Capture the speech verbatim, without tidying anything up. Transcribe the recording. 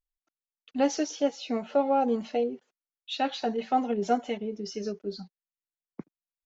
L'association Forward in Faith cherche à défendre les intérêts de ses opposants.